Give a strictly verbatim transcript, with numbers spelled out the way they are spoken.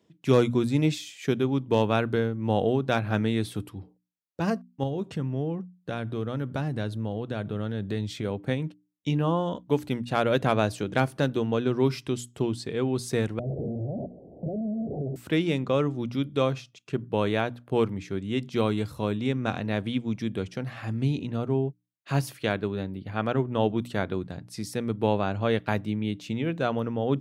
جایگزینش شده بود باور به مائو در همه سطوح. بعد مائو که مرد، در دوران بعد از مائو، در دوران دن شیائوپینگ، اینا گفتیم شرایط عوض شد، رفتن دنبال رشد و توسعه و ثروت. حفره‌ای انگار وجود داشت که باید پر می‌شد، یه جای خالی معنوی وجود داشت، چون همه اینا رو حذف کرده بودن دیگه، همه رو نابود کرده بودن. سیستم باورهای قدیمی چینی رو در زمان مائو